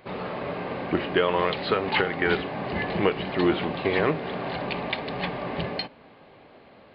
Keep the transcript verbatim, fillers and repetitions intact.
Push down on it some, try to get as much through as we can.